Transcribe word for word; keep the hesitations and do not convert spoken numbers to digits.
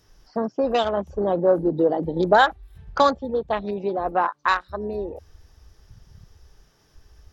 foncé vers la synagogue de la Driba. Quand il est arrivé là-bas, armé